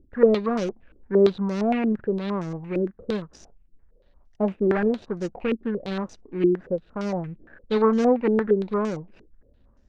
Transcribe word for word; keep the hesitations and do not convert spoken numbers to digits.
To the right, there is Marion Canal, Red Cliffs. As the last of the Quaker asp leaves have fallen, there were no golden groves.